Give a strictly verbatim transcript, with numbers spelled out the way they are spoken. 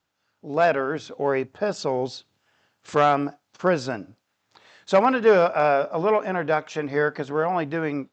letters or epistles from prison. So I want to do a, a little introduction here because we're only doing